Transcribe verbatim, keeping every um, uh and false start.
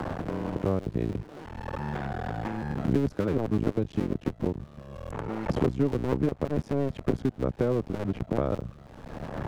Então, entende? Viu isso que é legal do jogo antigo, tipo, se fosse jogo novo ia aparecer, tipo, escrito na tela, tá ligado? Tipo, ah,